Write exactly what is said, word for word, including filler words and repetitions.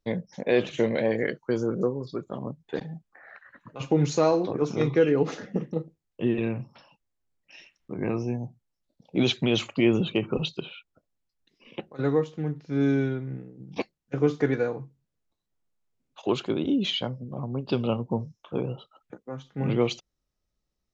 É, é, tipo, é coisa deles, literalmente. É, Nós pomos sal, toque eles põem deles. caril. E, por acaso, é. E das comidas portuguesas, o que é que gostas? Olha, eu gosto muito de arroz de cabidela. Rosca, ixi, já há muito tempo já não como, por acaso. Eu gosto Mas muito. gosto.